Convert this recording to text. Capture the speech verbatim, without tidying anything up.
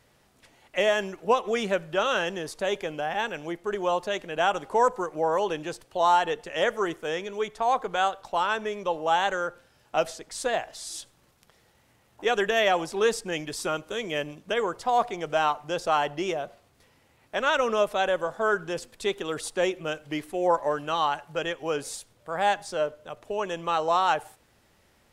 And what we have done is taken that, and we've pretty well taken it out of the corporate world and just applied it to everything, and we talk about climbing the ladder of success. The other day I was listening to something, and they were talking about this idea, and I don't know if I'd ever heard this particular statement before or not, but it was perhaps a, a point in my life